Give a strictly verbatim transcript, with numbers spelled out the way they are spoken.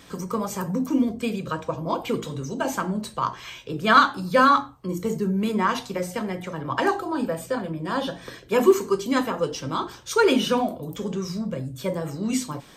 que vous commencez à beaucoup monter vibratoirement, et puis autour de vous, bah, ça ne monte pas, eh bien, il y a une espèce de ménage qui va se faire naturellement. Alors, comment il va se faire le ménage? Eh bien, vous, il faut continuer à faire votre chemin. Soit les gens autour de vous, bah, ils tiennent à vous, ils sont